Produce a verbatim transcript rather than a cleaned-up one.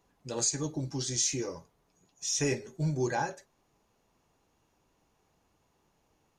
de la seva composició, sent un borat